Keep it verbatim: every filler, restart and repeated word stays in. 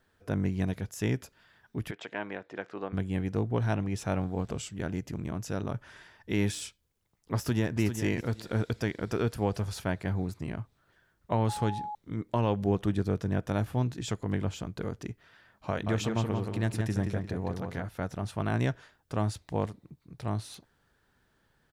még ilyeneket szét, úgyhogy csak elméletileg tudom meg ilyen videókból, három egész három voltos ugye a lítium-ion cella, és azt ugye dé cé öt volthoz fel kell húznia. Ahhoz, hogy alapból tudja tölteni a telefont, és akkor még lassan tölti. Ha gyorsabban akarod, kilenc vagy tizenkettő voltra kell feltranszponálnia, transport, transz,